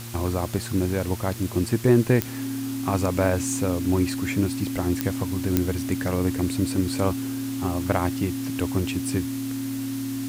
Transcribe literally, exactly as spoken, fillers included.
zápisu mezi advokátní koncipienty a za B z mojich zkušeností z právnické fakulty Univerzity Karlovy, kam jsem se musel vrátit, dokončit si